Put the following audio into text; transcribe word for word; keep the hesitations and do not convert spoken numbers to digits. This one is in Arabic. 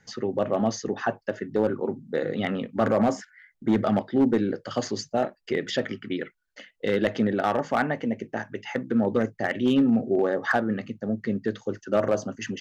مصر وبره مصر وحتى في الدول الأوروبية يعني بره مصر بيبقى مطلوب التخصص ده بشكل كبير. لكن اللي أعرفه عنك إنك أنت بتحب موضوع التعليم وحابب إنك أنت ممكن تدخل تدرس، مفيش